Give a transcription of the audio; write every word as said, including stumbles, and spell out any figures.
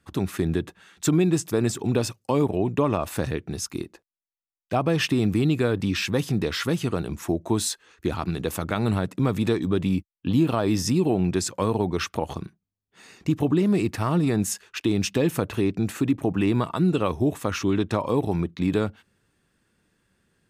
findet, zumindest wenn es um das Euro-Dollar-Verhältnis geht. Dabei stehen weniger die Schwächen der Schwächeren im Fokus, wir haben in der Vergangenheit immer wieder über die Liraisierung des Euro gesprochen. Die Probleme Italiens stehen stellvertretend für die Probleme anderer hochverschuldeter Euro-Mitglieder,